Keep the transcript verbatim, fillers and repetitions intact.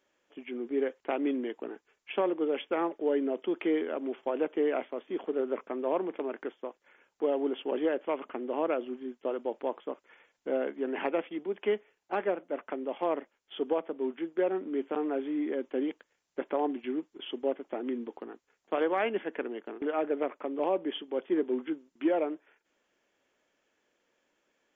جنوبی را تامین میکنه. سال گذشته هم قوای ناتو که فعالیت اساسی خود را در قندهار متمرکز ساخت و ولسواژی اطراف قندهار از وجود طالبان پاک ساخت، یعنی هدفی بود که اگر در قندهار ثبات به وجود بیارن میتونن از این طریق در تمام جنوب ثبات تامین بکنن. طالبان این فکر میکنن اگر در قندهار بی ثباتی را به وجود بیارن